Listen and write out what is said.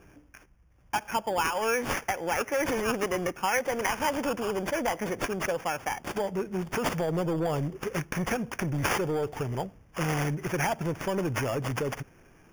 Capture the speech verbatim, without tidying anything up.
a couple hours at Rikers is even in the cards? I mean, I hesitate to even say that because it seems so far-fetched. Well, the, the, first of all, number one, contempt can be civil or criminal, and if it happens in front of a judge, the judge